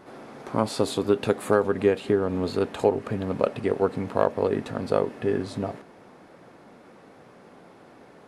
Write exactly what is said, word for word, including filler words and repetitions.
processor that took forever to get here and was a total pain in the butt to get working properly, turns out is not.